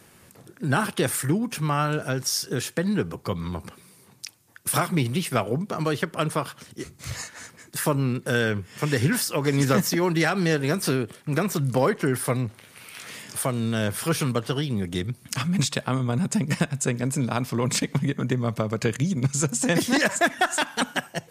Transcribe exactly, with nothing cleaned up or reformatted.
nach der Flut mal als Spende bekommen habe. Frag mich nicht warum, aber ich habe einfach von, äh, von der Hilfsorganisation, die haben mir eine ganze, einen ganzen Beutel von, von äh, frischen Batterien gegeben. Ach Mensch, der arme Mann hat, sein, hat seinen ganzen Laden verloren. Schick mal und dem mal ein paar Batterien. Was ist das denn? Ja.